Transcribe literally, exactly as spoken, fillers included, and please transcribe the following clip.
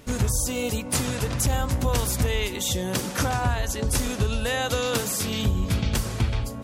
To the city, to the temple station, cries into the leather sea.